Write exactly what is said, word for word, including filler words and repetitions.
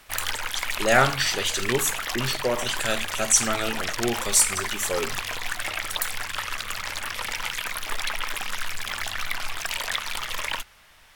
Lärm, schlechte Luft, Unsportlichkeit, Platzmangel und hohe Kosten sind die Folgen.